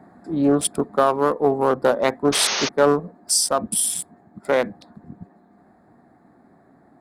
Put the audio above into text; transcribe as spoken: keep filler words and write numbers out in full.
used to cover over the acoustical substrate.